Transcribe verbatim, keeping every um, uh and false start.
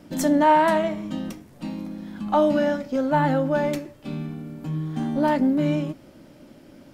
Tonight, or will you lie awake like me?